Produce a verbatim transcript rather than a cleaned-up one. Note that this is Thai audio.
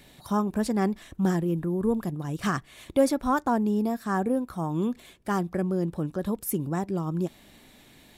ข้องเพราะฉะนั้นมาเรียนรู้ร่วมกันไว้ค่ะโดยเฉพาะตอนนี้นะคะเรื่องของการประเมินผลกระทบสิ่งแวดล้อมเนี่ย